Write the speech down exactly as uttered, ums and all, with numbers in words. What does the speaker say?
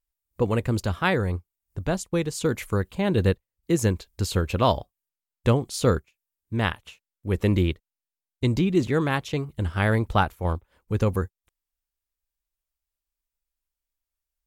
But when it comes to hiring, the best way to search for a candidate isn't to search at all. Don't search, match with Indeed. Indeed is your matching and hiring platform with over